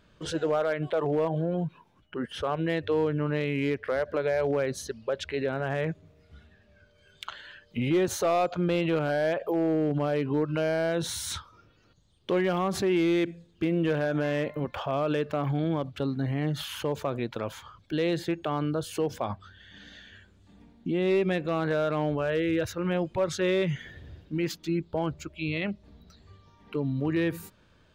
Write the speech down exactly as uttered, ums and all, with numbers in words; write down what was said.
से दोबारा इंटर हुआ हूँ तो सामने तो इन्होंने ये ट्रैप लगाया हुआ है, इससे बच के जाना है। ये साथ में जो है, ओ माय गुडनेस, तो यहाँ से ये पिन जो है मैं उठा लेता हूँ। अब चलते हैं सोफ़ा की तरफ। Place it on the sofa. ये मैं कहाँ जा रहा हूँ भाई, असल में ऊपर से मिस्टी पहुँच चुकी हैं तो मुझे